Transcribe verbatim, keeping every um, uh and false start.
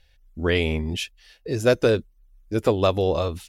range. Is that the is that the level of